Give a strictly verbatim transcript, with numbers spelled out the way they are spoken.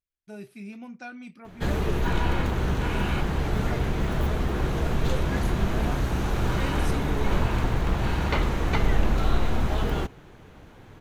decidí montar mi propio...